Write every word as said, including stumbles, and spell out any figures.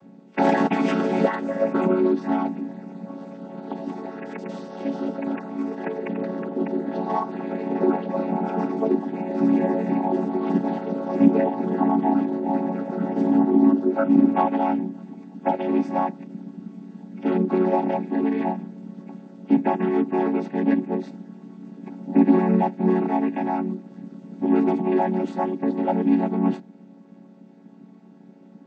Luego de los mil años antes de la venida de nuestro